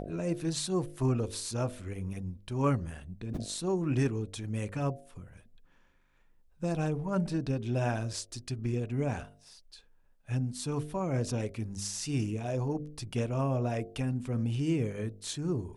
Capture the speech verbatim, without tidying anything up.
Life is so full of suffering and torment and so little to make up for it, that I wanted at last to be at rest. And so far as I can see, I hope to get all I can from here, too.